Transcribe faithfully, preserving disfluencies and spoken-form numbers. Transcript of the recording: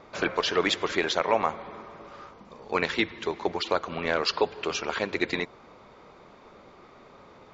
por ser obispos fieles a Roma, o en Egipto, cómo está la comunidad de los coptos, o la gente que tiene